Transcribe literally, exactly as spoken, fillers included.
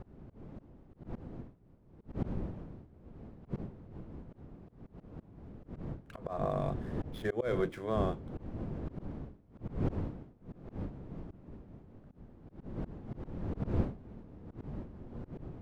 Bah, c'est ouais, ouais, tu vois.